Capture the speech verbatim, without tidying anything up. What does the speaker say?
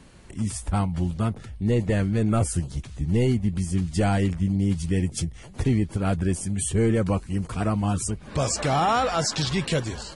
İstanbul'dan neden ve nasıl gitti? Neydi bizim cahil dinleyiciler için Twitter adresimi söyle bakayım Karamarsık. Pascal Askışgi Kadir.